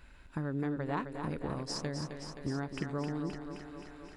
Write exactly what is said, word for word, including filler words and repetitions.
I remember that quite well, sir, interrupted Roland.